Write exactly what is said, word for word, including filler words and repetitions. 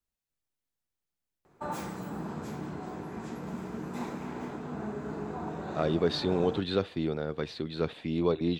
Aí vai ser um outro desafio, né? Vai ser o desafio ali